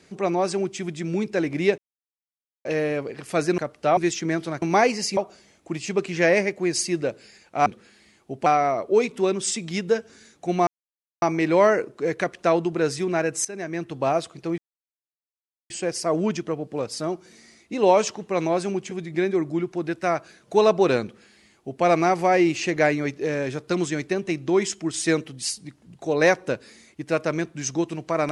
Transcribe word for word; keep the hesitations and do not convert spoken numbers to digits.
Para nós é um motivo de muita alegria é, fazer no capital, investimento na mais essencial, Curitiba que já é reconhecida há oito anos seguida como a melhor é, capital do Brasil na área de saneamento básico, então isso é saúde para a população e, lógico, para nós é um motivo de grande orgulho poder estar colaborando. O Paraná vai chegar em, é, já estamos em oitenta e dois por cento de, de coleta e tratamento do esgoto no Paraná,